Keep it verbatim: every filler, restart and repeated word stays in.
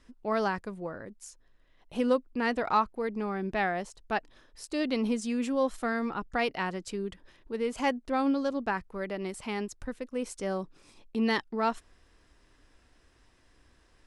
or lack of words. He looked neither awkward nor embarrassed, but stood in his usual firm, upright attitude, with his head thrown a little backward and his hands perfectly still, in that rough